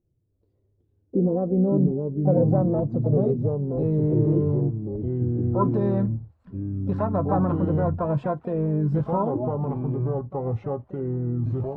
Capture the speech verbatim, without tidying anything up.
עם הרב ינון פלזן מארצות הברית. עוד פתיחה, והפעם אנחנו נדבר על פרשת זכור. הפעם אנחנו נדבר על פרשת זכור.